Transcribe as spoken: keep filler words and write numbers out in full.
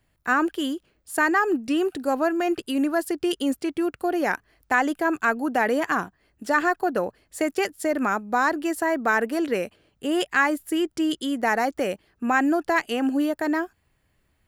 ᱟᱢ ᱠᱤ ᱥᱟᱱᱟᱢ ᱰᱤᱢᱰ ᱜᱚᱣᱚᱨᱢᱮᱱᱴ ᱤᱭᱩᱱᱤᱵᱷᱟᱨᱥᱤᱴᱤ ᱤᱱᱥᱴᱤᱴᱤᱭᱩᱴ ᱠᱚ ᱨᱮᱭᱟᱜ ᱛᱟᱹᱞᱤᱠᱟᱢ ᱟᱹᱜᱩ ᱫᱟᱲᱮᱭᱟᱜᱼᱟ ᱡᱟᱦᱟᱸ ᱠᱚᱫᱚ ᱥᱮᱪᱮᱫ ᱥᱮᱨᱢᱟ ᱵᱟᱨ ᱜᱮᱥᱟᱭ ᱵᱟᱨᱜᱮᱞ ᱨᱮ ᱮ ᱟᱭ ᱥᱤ ᱴᱤ ᱤ ᱫᱟᱨᱟᱭᱛᱮ ᱢᱟᱱᱱᱚᱛᱟ ᱮᱢ ᱦᱩᱭ ᱟᱠᱟᱱᱟ ?